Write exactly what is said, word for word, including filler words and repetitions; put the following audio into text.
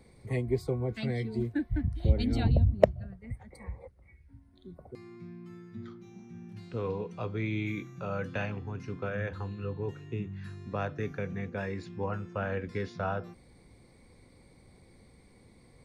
Thank you so much, Mehak ji. Enjoy your meal. Uh, this अच्छा है. तो अभी टाइम हो चुका है हम लोगों की बातें करने का इस बॉनफायर के साथ.